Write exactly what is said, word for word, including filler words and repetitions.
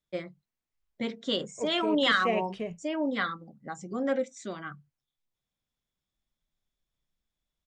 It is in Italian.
Perché se Ok, più uniamo, secche. se uniamo la seconda persona